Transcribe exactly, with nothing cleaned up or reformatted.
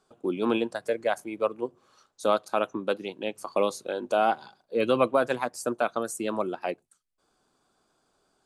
واليوم اللي انت هترجع فيه برضو سواء تتحرك من بدري هناك، فخلاص انت يا دوبك بقى تلحق تستمتع خمس ايام ولا حاجه.